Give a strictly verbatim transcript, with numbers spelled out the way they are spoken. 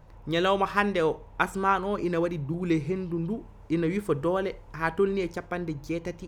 ñalawma hande o asman o ina waɗi duule hendu ndu ina wifa doole ha tolni e capanɗe jeetati